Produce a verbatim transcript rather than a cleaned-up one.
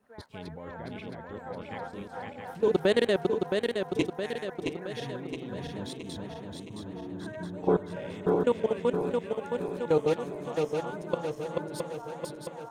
Build the bed, build the bed, build the bed, build the bed, build the bed.